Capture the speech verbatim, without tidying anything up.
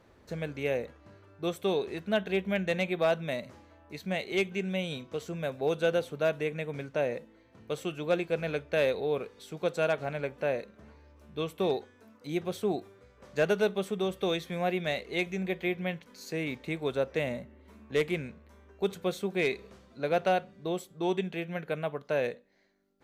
M L दिया है। दोस्तों इतना ट्रीटमेंट देने के बाद में इसमें एक दिन में ही पशु में बहुत ज़्यादा सुधार देखने को मिलता है। पशु जुगाली करने लगता है और सूखा चारा खाने लगता है। दोस्तों ये पशु ज़्यादातर पशु दोस्तों इस बीमारी में एक दिन के ट्रीटमेंट से ही ठीक हो जाते हैं, लेकिन कुछ पशु के लगातार दो दो दिन ट्रीटमेंट करना पड़ता है।